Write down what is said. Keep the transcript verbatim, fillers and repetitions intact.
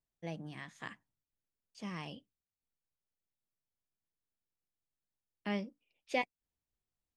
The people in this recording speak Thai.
อะไรเงี้ยค่ะใช่เออใช่